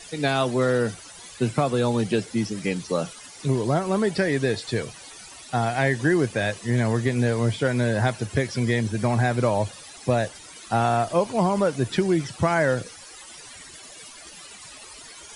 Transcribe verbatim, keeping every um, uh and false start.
now we're there's probably only just decent games left. Ooh, let, let me tell you this too. Uh, I agree with that. You know, we're getting to, we're starting to have to pick some games that don't have it all. But uh, Oklahoma, the two weeks prior,